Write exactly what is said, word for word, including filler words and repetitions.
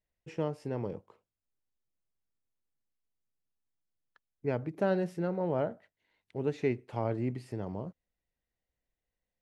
Şu an sinema yok. Ya bir tane sinema var. O da şey tarihi bir sinema.